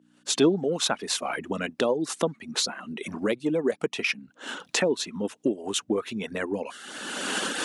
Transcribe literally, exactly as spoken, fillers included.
still more satisfied when a dull thumping sound in regular repetition tells him of oars working in their roller.